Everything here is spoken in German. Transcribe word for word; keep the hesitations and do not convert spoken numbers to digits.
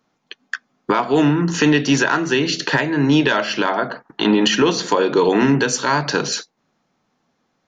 Warum findet diese Ansicht keinen Niederschlag in den Schlussfolgerungen des Rates?